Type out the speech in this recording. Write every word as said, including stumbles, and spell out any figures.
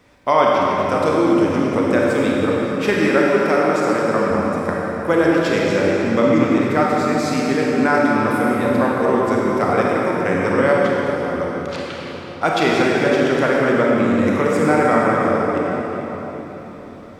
Oggi, diventato adulto e giunto al terzo libro, sceglie di raccontare una storia drammatica, quella di Cesare, un bambino delicato e sensibile, nato in una famiglia troppo rozza e brutale per comprenderlo e accettarlo. A Cesare piace giocare con le bambine e collezionare bambole Barbie.